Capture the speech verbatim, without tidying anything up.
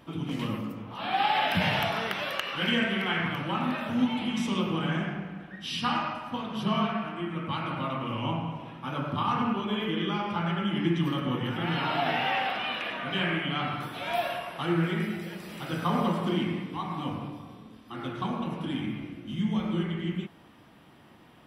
துணி வரும். ரெடியா இருக்கீங்களா? இப்போ ஒன் டூ த்ரீ சொல்ல போறேன். ஷாட் ஃபார் ஜாய் அப்படின்ற பாட்டை பாட போறோம். அதை பாடும்போது எல்லா தடைகளையும் இடிச்சு விட போறோம். ரெடியா இருக்கீங்களா? Are you ready? At the count of three, not now. At the count of three, you are going to give me